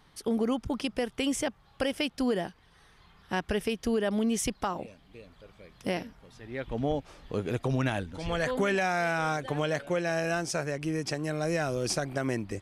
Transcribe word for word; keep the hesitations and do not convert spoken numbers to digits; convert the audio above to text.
um grupo que pertence à prefeitura, à prefeitura municipal. Bien, bien, perfecto. É. Sería como comunal. ¿no? Como la escuela, como la escuela de danzas de aquí de Chañar Ladeado, exactamente.